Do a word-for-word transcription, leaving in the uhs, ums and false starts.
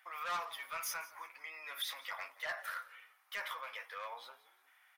Boulevard du vingt-cinq août mille neuf cent quarante-quatre, quatre-vingt-quatorze,